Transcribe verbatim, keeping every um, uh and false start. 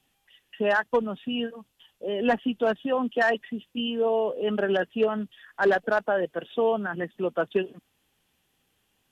se ha conocido eh, la situación que ha existido en relación a la trata de personas, la explotación